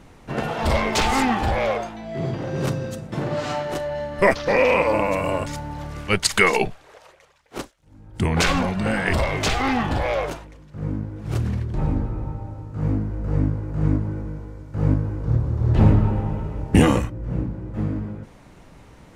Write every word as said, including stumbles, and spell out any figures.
Ha ha! Let's go. Don't have all day. Yeah.